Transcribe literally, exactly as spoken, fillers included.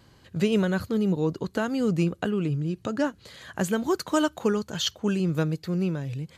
ואם אנחנו נמרוד, אותם יהודים עלולים להיפגע. אז למרות כל הקולות השקולים והמתונים האלה,